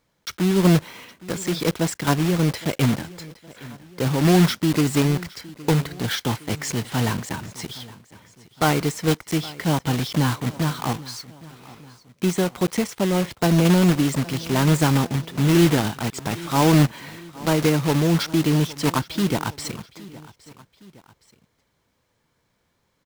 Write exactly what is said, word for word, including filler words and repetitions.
spüren, dass sich etwas gravierend verändert. Der Hormonspiegel sinkt und der Stoffwechsel verlangsamt sich. Beides wirkt sich körperlich nach und nach aus. Dieser Prozess verläuft bei Männern wesentlich langsamer und milder als bei Frauen, weil der Hormonspiegel nicht so rapide absinkt.